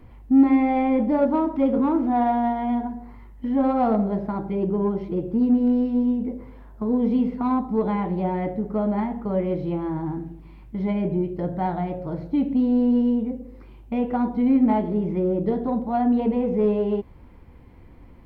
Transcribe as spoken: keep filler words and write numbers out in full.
Mais devant tes grands airs, je me sentais gauche et timide, rougissant pour un rien, tout comme un collégien. J'ai dû te paraître stupide, et quand tu m'as grisé de ton premier baiser,